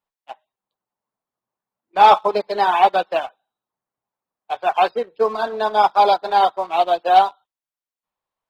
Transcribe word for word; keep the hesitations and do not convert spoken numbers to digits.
ما خلقنا عبثا أفحسبتم أنما خلقناكم عبثا